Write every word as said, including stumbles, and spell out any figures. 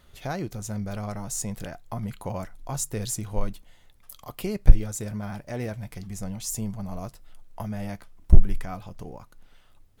Ha eljut az ember arra a szintre, amikor azt érzi, hogy a képei azért már elérnek egy bizonyos színvonalat, amelyek publikálhatóak.